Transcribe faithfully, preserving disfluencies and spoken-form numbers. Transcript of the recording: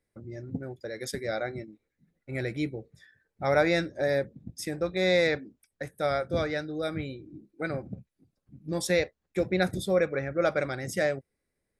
también me gustaría que se quedaran en, en el equipo. Ahora bien, eh, siento que está todavía en duda mi, bueno, no sé, ¿qué opinas tú sobre, por ejemplo, la permanencia de